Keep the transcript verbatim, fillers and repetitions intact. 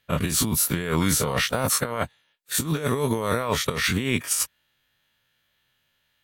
а присутствие лысого штатского всю дорогу орал, что Швейк